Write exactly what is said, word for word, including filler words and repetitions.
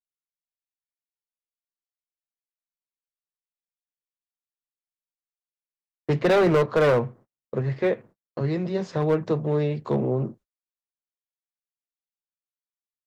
Sí creo y no creo, porque es que hoy en día se ha vuelto muy común